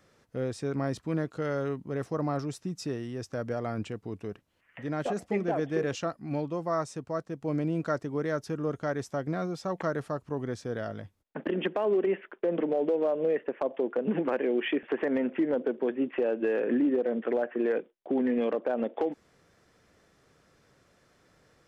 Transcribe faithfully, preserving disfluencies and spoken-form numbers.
Se mai spune că reforma justiției este abia la începuturi. Din acest da, punct exact. de vedere, Moldova se poate pomeni în categoria țărilor care stagnează sau care fac progrese reale? Principalul risc pentru Moldova nu este faptul că nu va reuși să se mențină pe poziția de lider în relațiile cu Uniunea Europeană.